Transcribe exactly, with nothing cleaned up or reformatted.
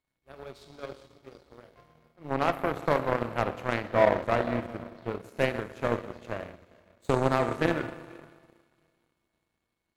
That way she knows she's doing it correct. When I first started learning how to train dogs, I used the, the standard choker chain. So when I was in it,